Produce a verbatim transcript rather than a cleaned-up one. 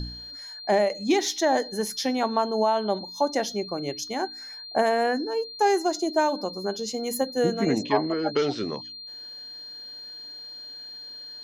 Jeszcze ze skrzynią manualną, chociaż niekoniecznie. No i to jest właśnie to auto, to znaczy się niestety... No, jest benzynowy.